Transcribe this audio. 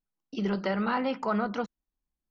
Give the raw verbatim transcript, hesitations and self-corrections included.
hidrotermales con otros